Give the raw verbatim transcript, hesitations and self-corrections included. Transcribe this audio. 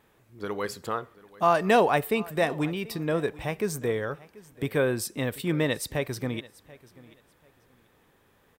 Is it a waste of time? Uh, no, I think that we need to know that Peck is there, because in a few minutes, Peck is going to get...